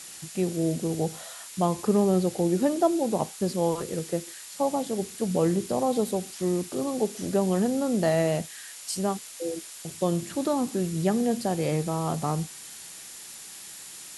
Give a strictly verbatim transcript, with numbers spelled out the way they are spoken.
바뀌고 그리고 막 그러면서 거기 횡단보도 앞에서 이렇게 서가지고 좀 멀리 떨어져서 불 끄는 거 구경을 했는데 지나고 어떤 초등학교 이 학년짜리 애가 난